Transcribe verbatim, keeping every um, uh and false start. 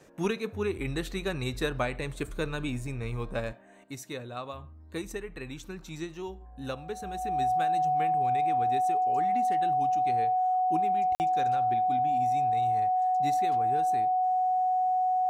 पूरे के पूरे इंडस्ट्री का नेचर बाय टाइम शिफ्ट करना भी ईजी नहीं होता है। इसके अलावा कई सारे ट्रेडिशनल चीज़ें जो लंबे समय से मिसमैनेजमेंट होने की वजह से ऑलरेडी सेटल हो चुके हैं, उन्हें भी ठीक करना बिल्कुल भी ईजी नहीं है, जिसके वजह से